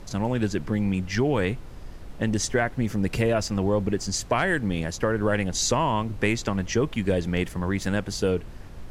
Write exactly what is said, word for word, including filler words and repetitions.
Not only does it bring me joy and distract me from the chaos in the world, but it's inspired me. I started writing a song based on a joke you guys made from a recent episode